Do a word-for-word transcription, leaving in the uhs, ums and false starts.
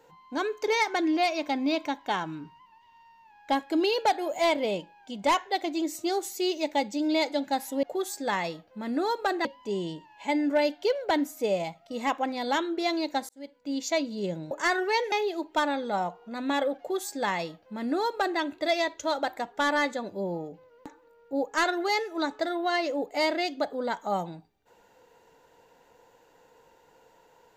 ngam tre ban le ya kan ne kakam kakmi badu erek kidap da kajing sneusi ya kajing le jong kaswe kuslai manu bandati Henry Kim banse ki hapanya lambiang ya kaswiti saying arwen ai uparalok namar ukuslai manu bandang tre ya tho bat kapara jong u u arwen ulah terwai u erek bat ula ong